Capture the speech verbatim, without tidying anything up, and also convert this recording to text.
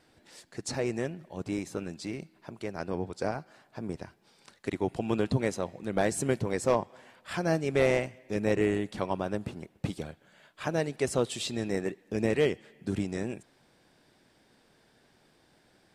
그 차이는 어디에 있었는지 함께 나눠보고자 합니다. 그리고 본문을 통해서, 오늘 말씀을 통해서 하나님의 은혜를 경험하는 비결, 하나님께서 주시는 은혜를 누리는